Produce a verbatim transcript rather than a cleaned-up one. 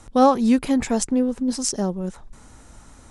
Well, you can trust me with Missus Elworth.